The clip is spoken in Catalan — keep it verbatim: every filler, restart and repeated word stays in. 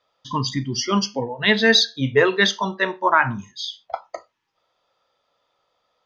constitucions poloneses i belgues contemporànies.